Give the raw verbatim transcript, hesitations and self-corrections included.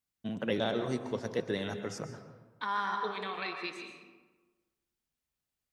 mm, regalos y cosas que te den las personas. Ah, uy, no, re difícil.